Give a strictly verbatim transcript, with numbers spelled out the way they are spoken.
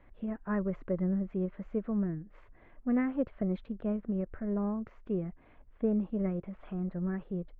Here I whispered in his ear for several minutes. When I had finished, he gave me a prolonged stare. Then he laid his hand on my head.